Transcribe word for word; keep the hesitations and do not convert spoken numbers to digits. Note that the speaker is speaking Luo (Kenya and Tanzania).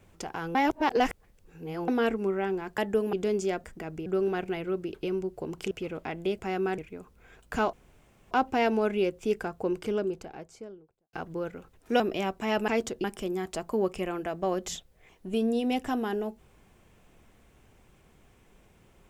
Taangaya lak ne mar Murang'a kadong midonji ap gabi dong mar Nairobi Embu kuom kil piero adek paya mar rio ka apaya morie thika kuom kilomita achiel aboro lom e apaya mar Kaito ma Kenyatta kowuok e roundabout dhi nyime kamano